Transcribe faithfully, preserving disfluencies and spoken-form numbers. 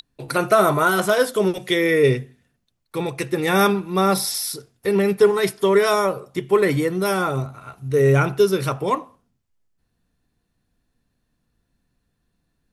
tanta mamada, ¿sabes? Como que, como que tenía más en mente una historia tipo leyenda de antes del Japón.